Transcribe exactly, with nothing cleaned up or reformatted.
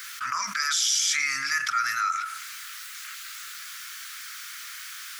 ¿no? Que es sin letra ni nada.